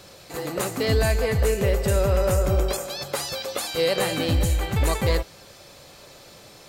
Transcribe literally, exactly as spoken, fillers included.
मोके लागे दिले जो ए रानी मोके